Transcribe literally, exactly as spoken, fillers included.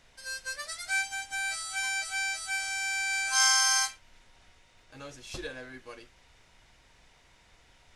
Annoys the shit out of everybody.